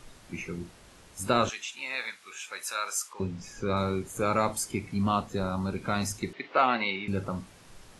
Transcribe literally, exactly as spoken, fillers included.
się zdarzyć, nie wiem, to szwajcarsko, arabskie klimaty, amerykańskie. Pytanie, ile tam